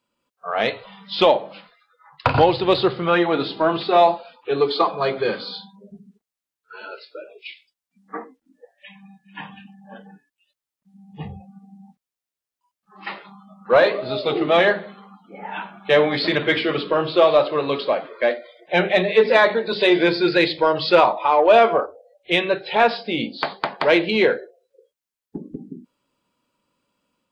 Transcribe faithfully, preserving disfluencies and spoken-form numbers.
All right? So, most of us are familiar with a sperm cell. It looks something like this. That's better. Right? Does this look familiar? Yeah. Okay, when we've seen a picture of a sperm cell, that's what it looks like. Okay? And, and it's accurate to say this is a sperm cell. However, in the testes, right here,